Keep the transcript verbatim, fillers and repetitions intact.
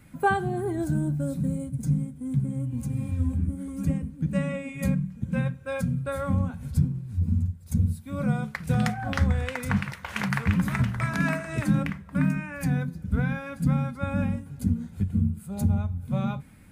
Scoot up, top away.